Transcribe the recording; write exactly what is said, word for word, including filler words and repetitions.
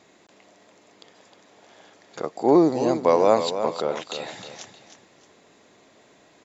какой у меня баланс по карте?